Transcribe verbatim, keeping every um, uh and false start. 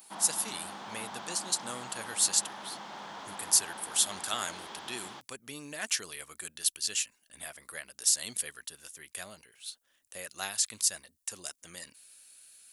Safie made the business known to her sisters, who considered for some time what to do, but being naturally of a good disposition, and having granted the same favor to the three calenders, they at last consented to let them in.